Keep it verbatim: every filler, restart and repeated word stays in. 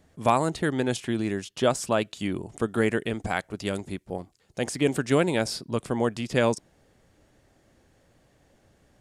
Volunteer ministry leaders just like you for greater impact with young people. Thanks again for joining us. Look for more details